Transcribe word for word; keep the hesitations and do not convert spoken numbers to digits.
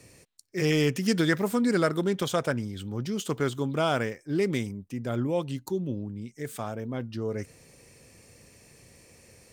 E ti chiedo di approfondire l'argomento satanismo, giusto per sgombrare le menti da luoghi comuni e fare maggiore